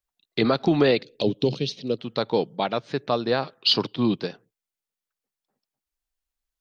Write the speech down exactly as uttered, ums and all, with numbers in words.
Emakumeek autogestionatutako baratze taldea sortu dute.